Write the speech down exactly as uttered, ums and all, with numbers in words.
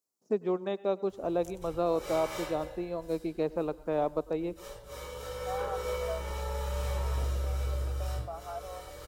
से जुड़ने का कुछ अलग ही मजा होता है। आप तो जानते ही होंगे कि कैसा लगता है, आप बताइए। हाँ, बढ़िया।